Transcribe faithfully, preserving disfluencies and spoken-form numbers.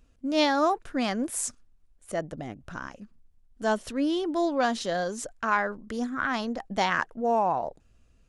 "No, Prince," said the magpie. "The three bulrushes are behind that wall."